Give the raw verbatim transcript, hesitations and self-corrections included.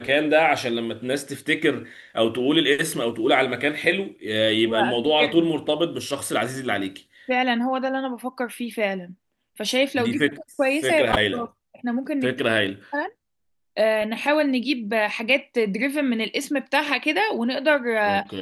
المكان ده عشان لما الناس تفتكر او تقول الاسم او تقول على المكان حلو، آه، يبقى الموضوع على طول وافتكر. مرتبط بالشخص العزيز اللي عليكي. فعلا هو ده اللي انا بفكر فيه فعلا. فشايف لو دي دي فكرة فكره كويسه فكره يبقى خلاص. هايله. احنا ممكن نبتدي فكره هايله. مثلا، آه، نحاول نجيب حاجات دريفن من الاسم بتاعها كده، ونقدر آه، اوكي.